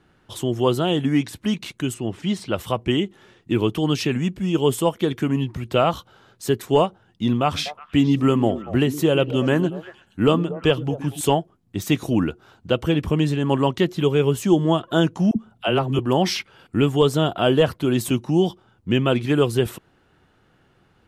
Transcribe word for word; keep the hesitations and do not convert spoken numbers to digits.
son voisin et lui explique que son fils l'a frappé. Il retourne chez lui, puis il ressort quelques minutes plus tard. Cette fois, il marche péniblement. Blessé à l'abdomen, l'homme perd beaucoup de sang et s'écroule. D'après les premiers éléments de l'enquête, il aurait reçu au moins un coup à l'arme blanche. Le voisin alerte les secours, mais malgré leurs efforts,